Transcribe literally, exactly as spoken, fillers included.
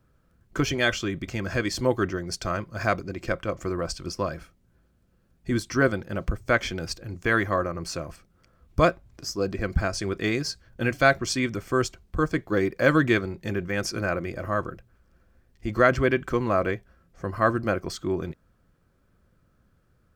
Cushing actually became a heavy smoker during this time, a habit that he kept up for the rest of his life. He was driven and a perfectionist and very hard on himself. But this led to him passing with A's, and in fact received the first perfect grade ever given in advanced anatomy at Harvard. He graduated cum laude from Harvard Medical School in